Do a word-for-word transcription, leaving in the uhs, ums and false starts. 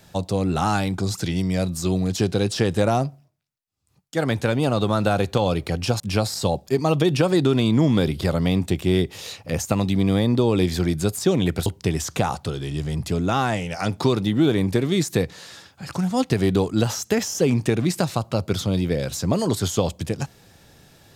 online, con StreamYard, Zoom, eccetera, eccetera. Chiaramente la mia è una domanda retorica, già, già so, eh, ma già vedo nei numeri chiaramente che eh, stanno diminuendo le visualizzazioni, le persone sotto le scatole degli eventi online, ancora di più delle interviste. Alcune volte vedo la stessa intervista fatta da persone diverse, ma non lo stesso ospite. La...